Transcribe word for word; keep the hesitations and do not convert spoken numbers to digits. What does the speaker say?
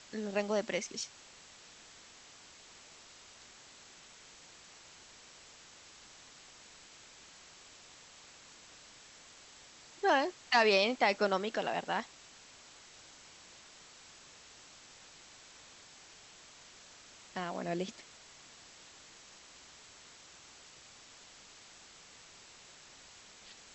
el rango de precios. No, está bien, está económico, la verdad. Ah, bueno, listo.